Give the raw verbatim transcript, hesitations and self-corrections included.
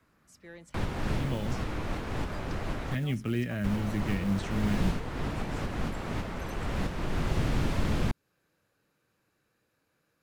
Boss, can you play a music instrument?